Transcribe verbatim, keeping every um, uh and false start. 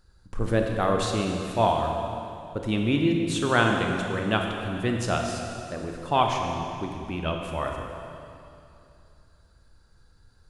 prevented our seeing far, but the immediate surroundings were enough to convince us that with caution we could beat up farther.